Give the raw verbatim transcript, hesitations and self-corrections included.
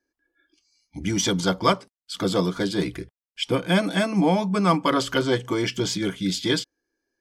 «Бьюсь об заклад», — сказала хозяйка, — «что Эн-Эн мог бы нам порассказать кое-что сверхъестественное».